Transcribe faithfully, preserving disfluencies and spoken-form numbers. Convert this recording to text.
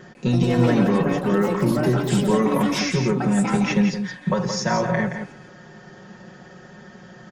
Indian laborers were recruited to work on sugar plantations by the South African